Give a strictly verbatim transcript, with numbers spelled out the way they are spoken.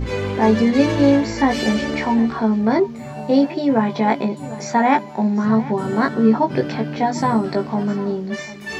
By using names such as Chong Herman, A P Raja and Saad Omar Muhammad, we hope to capture some of the common names.